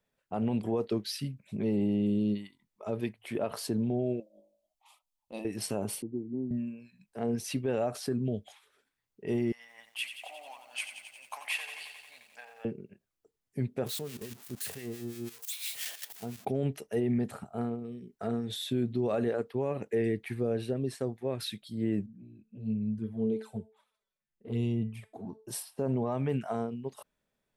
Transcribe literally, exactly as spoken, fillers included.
un endroit toxique, mais avec du harcèlement, euh, ça, ça devient une- un cyberharcèlement. Et du coup, je- comme tu as dit, euh, une personne, elle peut créer un compte et mettre un, un pseudo aléatoire et tu vas jamais savoir ce qui est devant l'écran. Et du coup, ça nous ramène à un autre.